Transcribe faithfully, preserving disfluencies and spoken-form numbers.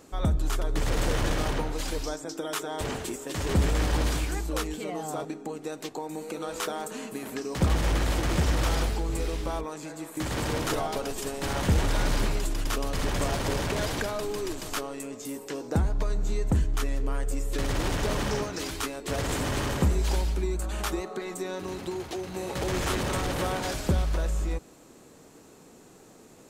Fala, tu sabe, se é bom, você vai se atrasar. Isso é seu sorriso, não sabe por dentro como que nós tá. Me virou calmo, correram pra longe, difícil voltar. Para sem a bunda, pronto pra qualquer caô. Sonho de todas bandidas, tem mais de cem mil amor. Nem tenta se se complica, dependendo do humor. Hoje nós vai arrastar pra cima.